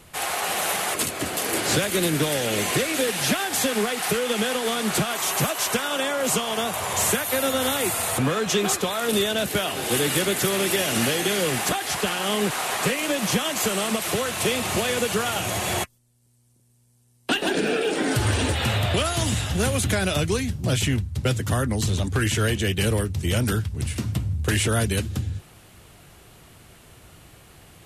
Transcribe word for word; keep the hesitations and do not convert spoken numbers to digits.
Second and goal. David Johnson right through the middle, untouched. Touchdown, Arizona. Second of the night. Emerging star in the N F L. Do they give it to him again? They do. Touchdown, David Johnson on the fourteenth play of the drive. Well, that was kind of ugly, unless you bet the Cardinals, as I'm pretty sure A J did, or the under, which pretty sure I did.